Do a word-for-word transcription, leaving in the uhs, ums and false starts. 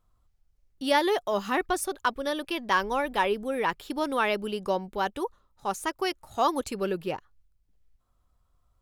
ইয়ালৈ অহাৰ পাছত আপোনালোকে ডাঙৰ গাড়ীবোৰ ৰাখিব নোৱাৰে বুলি গম পোৱাটো সঁচাকৈয়ে খং উঠিবলগীয়া।